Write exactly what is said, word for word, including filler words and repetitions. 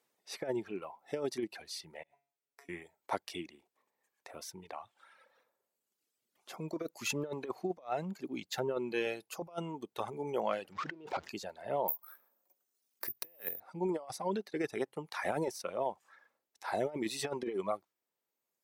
시간이 흘러 헤어질 결심에 그 박해일이 되었습니다. 천구백구십 년대 후반 그리고 이천 년대 초반부터 한국 영화의 좀 흐름이 바뀌잖아요. 그때 한국 영화 사운드 트랙이 되게 좀 다양했어요. 다양한 뮤지션들의 음악